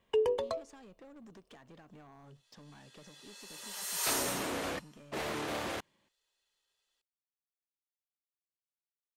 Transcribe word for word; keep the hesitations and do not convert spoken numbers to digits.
이 회사에 뼈를 묻을 게 아니라면 정말 계속 이직을 생각할 수 있는 게